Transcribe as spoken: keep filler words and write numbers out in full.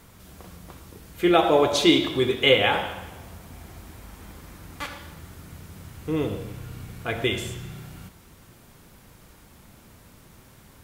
Fill up our cheek with air. Mm, like this.